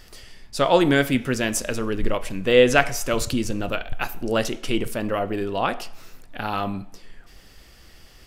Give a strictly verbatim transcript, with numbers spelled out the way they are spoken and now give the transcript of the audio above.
So Ollie Murphy presents as a really good option there. Zach Kostelski is another athletic key defender I really like. Um,